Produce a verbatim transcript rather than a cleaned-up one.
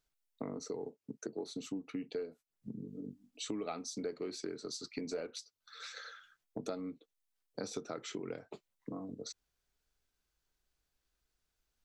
also mit der großen Schultüte, Schulranzen, der größer ist als das Kind selbst. Und dann erster Tag Schule. Ja, das